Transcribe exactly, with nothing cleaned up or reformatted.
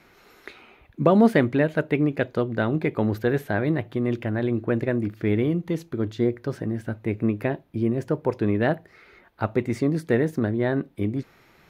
Vamos a emplear la técnica top-down, que como ustedes saben, aquí en el canal encuentran diferentes proyectos en esta técnica, y en esta oportunidad, a petición de ustedes, me habían dicho